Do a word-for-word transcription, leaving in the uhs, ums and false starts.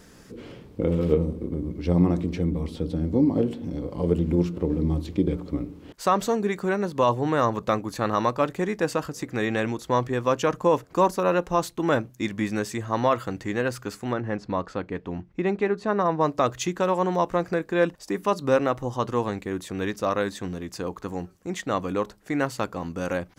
ժամանակին չեն բարձրաձայնվում, այլ ավելի լուրջ պրոբլեմատիկի դեպքում են։ Սամսոն Գրիգորյանը զբաղվում է անվտանգության համակարգերի տեսախցիկների ներմուծմամբ և վաճառքով։ Գործարարը փաստում է, իր բիզնեսի համար խնդիրները սկսվում են հենց մաքսակետում։ Իր ընկերության անվան տակ չի կարողանում ապրանք ներկրել, ստիպված բեռնափոխադրող ընկերությունների ծառայություններից է օգտվում, ինչն ավելորդ ֆինանսական բեռ է։